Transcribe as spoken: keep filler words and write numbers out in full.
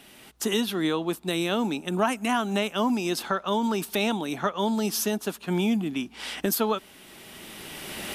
to Israel with Naomi. And right now, Naomi is her only family, her only sense of community. And so what